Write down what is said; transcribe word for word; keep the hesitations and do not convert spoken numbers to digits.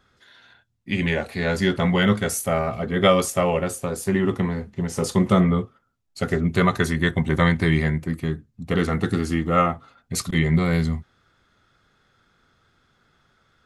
Y mira que ha sido tan bueno que hasta ha llegado hasta ahora, hasta este libro que me, que me estás contando. O sea, que es un tema que sigue completamente vigente y que interesante que se siga escribiendo de eso.